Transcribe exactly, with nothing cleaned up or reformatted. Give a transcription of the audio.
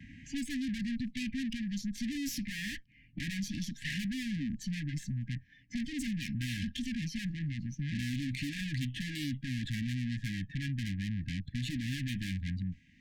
세상의 모든 특별히 함께하고 계신 지금 시각 열한 시 이십사 분 지나고 있습니다. 장 팀장님, 네. 퀴즈 다시 한번 내주세요. 네, 요즘 귀농 귀촌이 또 젊은이들의 트렌드라고 합니다. 도시 농업에 대한 관심